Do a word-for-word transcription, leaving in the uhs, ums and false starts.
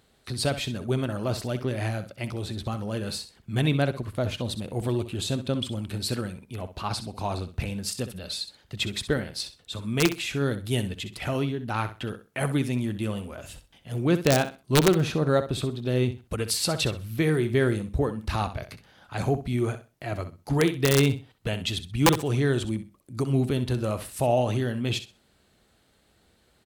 conception that women are less likely to have ankylosing spondylitis, many medical professionals may overlook your symptoms when considering, you know, possible cause of pain and stiffness that you experience. So make sure, again, that you tell your doctor everything you're dealing with. And with that, a little bit of a shorter episode today, but it's such a very, very important topic. I hope you have a great day. Been just beautiful here as we move into the fall here in Michigan.